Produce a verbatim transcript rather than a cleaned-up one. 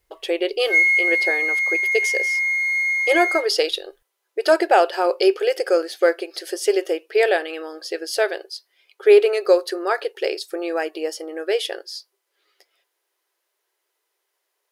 traded in in return of quick fixes. In our conversation, we talk about how Apolitical is working to facilitate peer learning among civil servants, creating a go-to marketplace for new ideas and innovations.